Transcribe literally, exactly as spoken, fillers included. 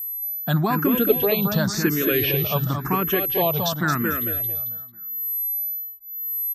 And welcome, and welcome to the brain, brain test simulation of the Project Thought Experiment. experiment.